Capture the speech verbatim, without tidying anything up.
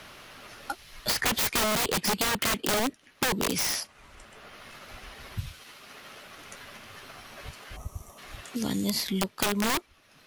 Scripts can be executed in two ways. One is local mode